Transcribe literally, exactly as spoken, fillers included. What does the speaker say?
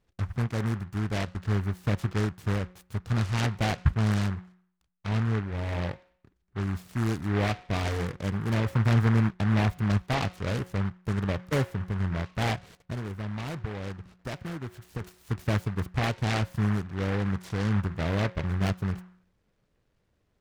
I think I need to do that because it's such a great trick to kind of have that plan on your wall where you see it, you walk by it, and, you know, sometimes I'm, in, I'm lost in my thoughts, right? So I'm thinking about this, I'm thinking about that. Anyways, on my board, definitely the su- success of this podcast, seeing it grow and mature and develop, I mean, that's an